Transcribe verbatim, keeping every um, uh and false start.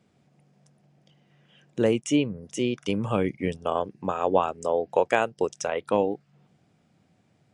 你知唔知點去元朗馬環路嗰間缽仔糕